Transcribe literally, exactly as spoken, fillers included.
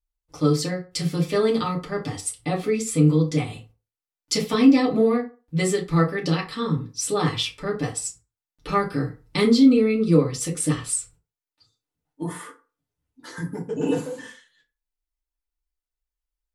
closer to fulfilling our purpose every single day. To find out more, visit parker.com slash purpose. Parker, engineering your success. Oof.